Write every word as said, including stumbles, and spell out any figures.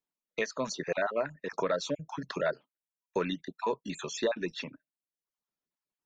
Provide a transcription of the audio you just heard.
Es considerada el corazón cultural, político y social de China.